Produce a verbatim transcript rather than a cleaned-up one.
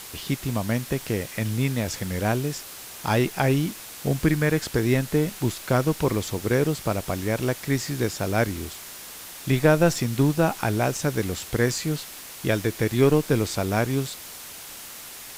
legítimamente que, en líneas generales, hay ahí un primer expediente buscado por los obreros para paliar la crisis de salarios, ligada sin duda al alza de los precios y al deterioro de los salarios